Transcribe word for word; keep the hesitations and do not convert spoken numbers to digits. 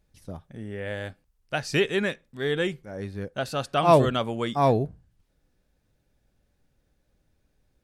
Yeah. That's it, isn't it, really? That is it. That's us done oh, for another week. Oh.